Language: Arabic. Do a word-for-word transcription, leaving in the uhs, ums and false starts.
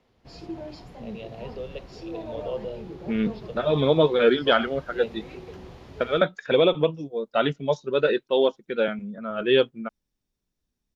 يعني انا عايز اقول لك الموضوع ده امم مش لا، من طبيعي. هم صغيرين بيعلموهم الحاجات دي. خلي بالك خلي بالك برضو التعليم في مصر بدأ يتطور في كده. يعني انا ليا ابن